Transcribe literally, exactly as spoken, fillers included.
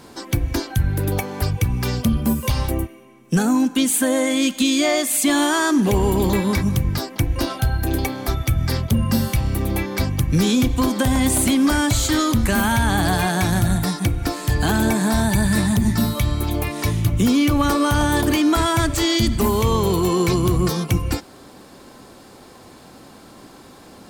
Não pensei que esse amor me pudesse machucar, ah, e uma lágrima de dor